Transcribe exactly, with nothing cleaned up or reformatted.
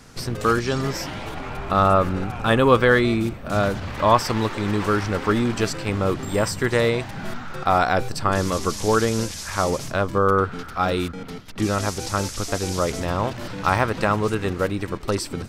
recent versions. Um, I know a very uh, awesome looking new version of Ryu just came out yesterday uh, at the time of recording. However, I do not have the time to put that in right now. I have it downloaded and ready to replace for the